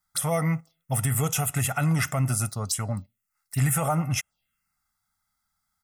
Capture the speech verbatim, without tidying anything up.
Volkswagen auf die wirtschaftlich angespannte Situation. Die Lieferanten